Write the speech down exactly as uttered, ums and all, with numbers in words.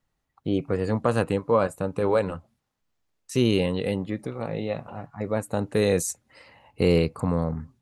y pues es un pasatiempo bastante bueno. Sí, en, en YouTube hay, hay bastantes eh, como